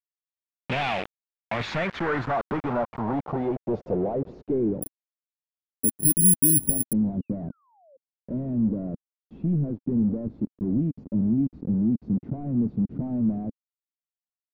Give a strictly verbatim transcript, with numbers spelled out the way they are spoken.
Now, our sanctuary is not big enough to recreate this to life scale. But could we do something like that? And uh, she has been invested for weeks and weeks and weeks in trying this and trying that.